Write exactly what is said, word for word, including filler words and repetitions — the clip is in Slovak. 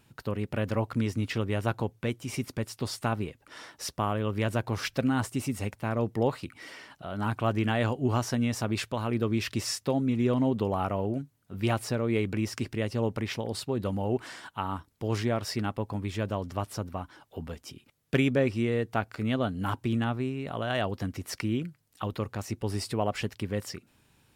ktorý pred rokmi zničil viac ako päťtisícpäťsto stavieb. Spálil viac ako štrnásťtisíc hektárov plochy. Náklady na jeho uhasenie sa vyšplhali do výšky sto miliónov dolárov. Viacero jej blízkych priateľov prišlo o svoj domov a požiar si napokon vyžiadal dvadsaťdva obetí. Príbeh je tak nielen napínavý, ale aj autentický. Autorka si pozisťovala všetky veci.